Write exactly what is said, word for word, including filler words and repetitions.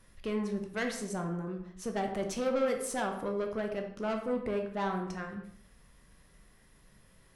begins with verses on them so that the table itself will look like a lovely big valentine.